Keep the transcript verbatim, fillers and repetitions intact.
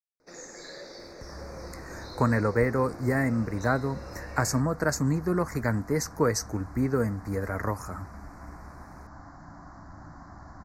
Con el overo ya embridado, asomó tras un ídolo gigantesco esculpido en piedra roja.